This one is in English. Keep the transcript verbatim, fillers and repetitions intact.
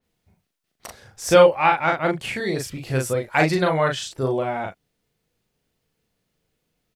So I, I I'm curious because like I did not watch the last.